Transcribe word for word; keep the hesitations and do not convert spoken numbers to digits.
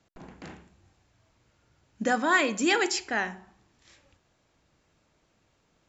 давай девочка